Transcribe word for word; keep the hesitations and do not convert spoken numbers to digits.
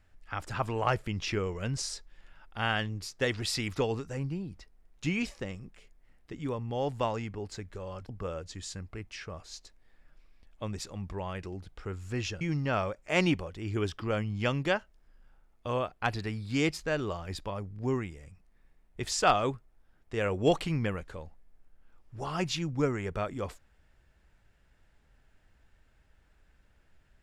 have to have life insurance, and they've received all that they need. Do you think that you are more valuable to God than birds who simply trust on this unbridled provision? Do you know anybody who has grown younger or added a year to their lives by worrying? If so, they are a walking miracle. Why do you worry about your